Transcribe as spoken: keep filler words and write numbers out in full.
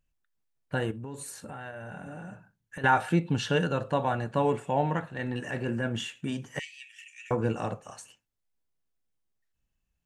طيب بص، آه العفريت مش هيقدر طبعا يطول في عمرك، لان الاجل ده مش بايد اي من وجه الارض اصلا.